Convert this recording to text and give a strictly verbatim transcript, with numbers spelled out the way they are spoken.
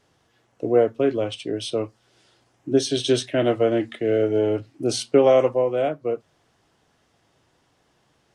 the way I played last year. So this is just kind of, I think, uh, the, the spill out of all that. But